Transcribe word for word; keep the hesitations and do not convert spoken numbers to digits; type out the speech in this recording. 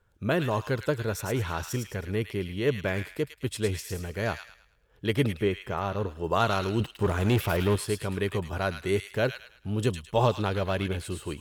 میں لاکر تک رسائی حاصل کرنے کے لیے بینک کے پچھلے حصے میں گیا، لیکن بیکار اور غبار آلود پرانی فائلوں سے کمرے کو بھرا دیکھ کر مجھے بہت ناگواری محسوس ہوئی۔